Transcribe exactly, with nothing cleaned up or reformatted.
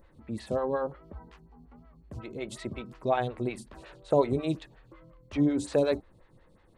P server, the H T T P client list. So you need to select